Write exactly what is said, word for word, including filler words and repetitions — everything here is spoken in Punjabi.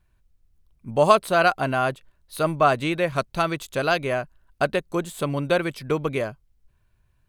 ਬਹੁਤ ਸਾਰਾ ਅਨਾਜ ਸੰਭਾਜੀ ਦੇ ਹੱਥਾਂ ਵਿੱਚ ਚਲਾ ਗਿਆ ਅਤੇ ਕੁਝ ਸਮੁੰਦਰ ਵਿੱਚ ਡੁੱਬ ਗਿਆ।